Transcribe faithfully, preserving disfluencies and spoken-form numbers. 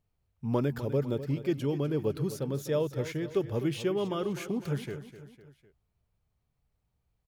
મને ખબર નથી કે જો મને વધુ સમસ્યાઓ થશે તો ભવિષ્યમાં મારું શું થશે.